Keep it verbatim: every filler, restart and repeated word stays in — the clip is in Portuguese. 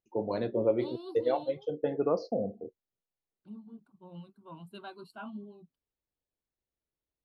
como é, então já vi que você Uhum. realmente entende do assunto. É muito bom, muito bom, você vai gostar muito.